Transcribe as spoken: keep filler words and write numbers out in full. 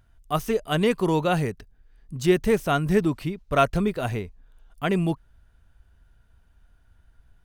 असे अनेक रोग आहेत जेथे सांधेदुखी प्राथमिक आहे आणि मुख्य